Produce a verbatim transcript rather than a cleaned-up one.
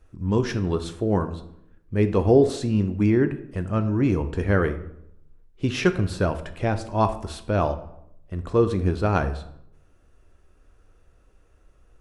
motionless forms made the whole scene weird and unreal to Harry. He shook himself to cast off the spell, and closing his eyes,